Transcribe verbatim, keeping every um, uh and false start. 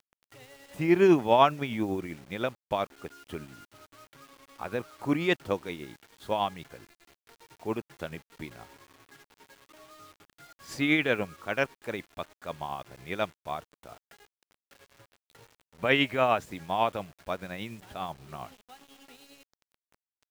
திருவான்மியூரில் நிலம் பார்க்க சொல்லி அதற்குரிய தொகையை சுவாமிகள் கொடுத்தனுப்பினார். சீடரும் கடற்கரை பக்கமாக நிலம் பார்த்தார். வைகாசி மாதம் பதினைந்தாம் நாள்